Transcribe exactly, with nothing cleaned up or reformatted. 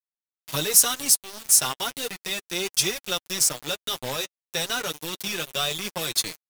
હલેસાની stone સામાન્ય રીતે તે જે ક્લબને સંલગ્ન હોય તેના રંગોથી રંગાયેલી હોય છે.